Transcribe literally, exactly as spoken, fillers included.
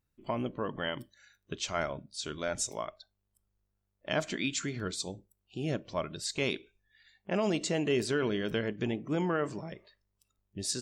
upon the programme the child Sir Lancelot. After each rehearsal he had plotted escape, and only ten days earlier there had been a glimmer of light. Missus